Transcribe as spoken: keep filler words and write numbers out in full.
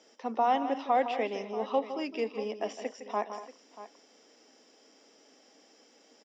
combined with hard training, will hopefully give me a six-pack.